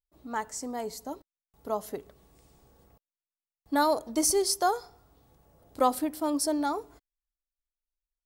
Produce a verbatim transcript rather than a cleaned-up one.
maximize the profit. Now this is the profit function now.